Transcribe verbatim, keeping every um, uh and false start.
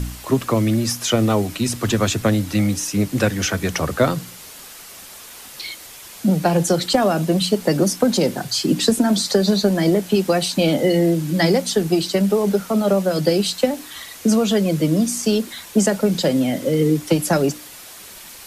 Krótko o ministrze nauki. Spodziewa się pani dymisji Dariusza Wieczorka? Bardzo chciałabym się tego spodziewać i przyznam szczerze, że najlepiej właśnie, yy, najlepszym wyjściem byłoby honorowe odejście, złożenie dymisji i zakończenie yy, tej całej